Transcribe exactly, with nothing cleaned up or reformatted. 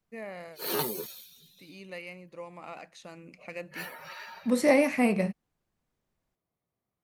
حاجة تقيلة يعني، دراما أكشن الحاجات دي؟ بصي اي حاجه.